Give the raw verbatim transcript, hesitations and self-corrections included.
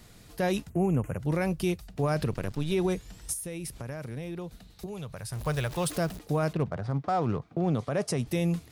uno para Purranque, cuatro para Puyehue, seis para Río Negro, uno para San Juan de la Costa, cuatro para San Pablo, uno para Chaitén,